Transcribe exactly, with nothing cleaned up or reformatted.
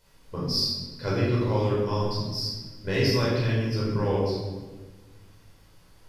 Calico-colored mountains, maze-like canyons are broad.